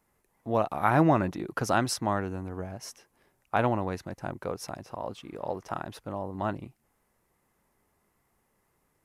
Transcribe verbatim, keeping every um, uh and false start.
what I want to do, because I'm smarter than the rest. I don't want to waste my time, go to Scientology all the time, spend all the money.